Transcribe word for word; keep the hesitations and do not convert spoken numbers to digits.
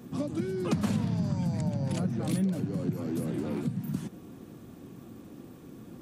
خطير اطلع منك.